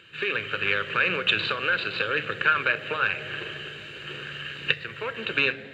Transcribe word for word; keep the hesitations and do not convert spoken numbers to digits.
feeling for the airplane, which is so necessary for combat flying. It's important to be in